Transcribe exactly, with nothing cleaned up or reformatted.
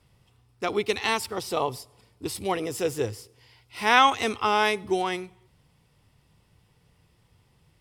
that we can ask ourselves this morning. It says this: how am I going